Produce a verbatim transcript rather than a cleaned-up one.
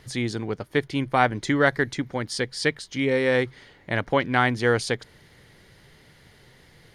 season with a fifteen five and two record, two point six six G A A, and a point nine oh six